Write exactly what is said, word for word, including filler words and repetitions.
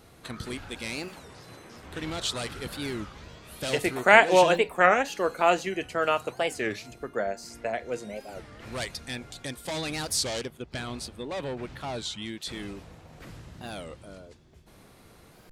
complete the game. Pretty much, like, if you fell if it cra well, if it crashed or caused you to turn off the PlayStation to progress, that was an A-bug. Right, and and falling outside of the bounds of the level would cause you to... Oh, uh...